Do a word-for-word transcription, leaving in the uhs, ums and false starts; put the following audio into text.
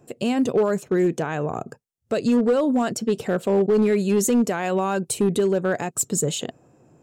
and or through dialogue. But you will want to be careful when you're using dialogue to deliver exposition.